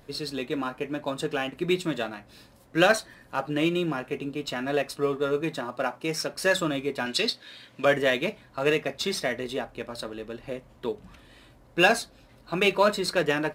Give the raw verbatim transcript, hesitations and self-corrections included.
Services लेके market में कौन से क्लाइंट के बीच में जाना है। प्लस आप नई नई मार्केटिंग के चैनल एक्सप्लोर करोगे जहां पर आपके सक्सेस होने के चांसेस बढ़ जाएंगे अगर एक अच्छी स्ट्रैटेजी आपके पास अवेलेबल है तो। प्लस हमें एक और चीज़ का ध्यान रखना